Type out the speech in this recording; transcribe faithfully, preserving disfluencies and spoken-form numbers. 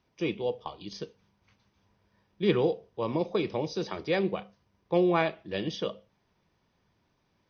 最多跑一次。例如，我们会同市场监管、公安、人社